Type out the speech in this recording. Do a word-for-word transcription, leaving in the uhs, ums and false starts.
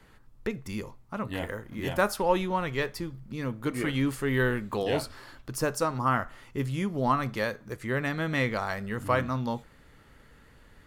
big deal. I don't yeah. care. If yeah. that's all you want to get to, you know, good yeah. for you for your goals, yeah. but set something higher. If you want to get, if you're an M M A guy and you're fighting mm-hmm. on local,